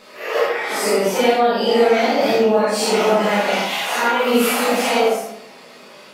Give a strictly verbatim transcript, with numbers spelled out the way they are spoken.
So you sit on either end and you want to go ahead and tie these two heads